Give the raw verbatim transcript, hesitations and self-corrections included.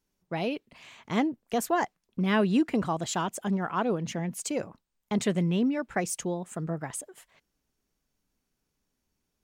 right? And guess what? Now you can call the shots on your auto insurance too. Enter the Name Your Price tool from Progressive.